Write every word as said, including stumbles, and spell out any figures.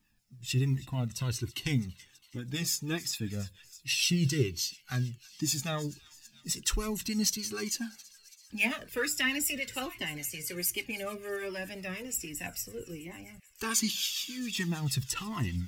She didn't acquire the title of king, but this next figure, she did. And this is now, is it twelve dynasties later? Yeah, first dynasty to twelfth dynasty. So we're skipping over eleven dynasties. Absolutely, yeah, yeah. That's a huge amount of time.